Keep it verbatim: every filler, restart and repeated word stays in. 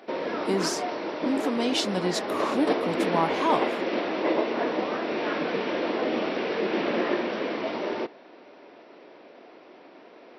is information that is critical to our health.